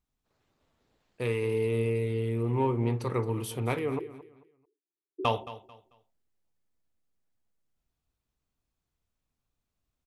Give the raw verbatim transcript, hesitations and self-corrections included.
Eh, un movimiento revolucionario, ¿no? No.